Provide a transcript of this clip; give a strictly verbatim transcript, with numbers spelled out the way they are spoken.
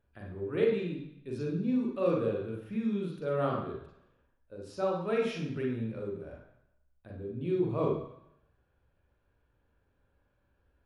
and already is a new odor diffused around it, a salvation-bringing odor, and a new hope.